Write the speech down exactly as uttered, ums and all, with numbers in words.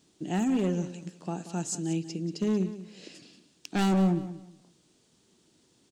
areas I think are quite fascinating too. Um,